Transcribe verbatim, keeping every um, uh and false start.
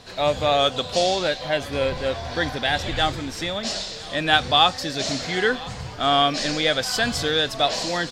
of uh, the pole that has the, the brings the basket down from the ceiling. In that box is a computer, um, and we have a sensor that's about four inches